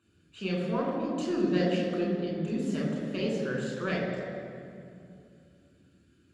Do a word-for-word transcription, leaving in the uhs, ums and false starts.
She informed me too that she couldn't induce him to face her straight.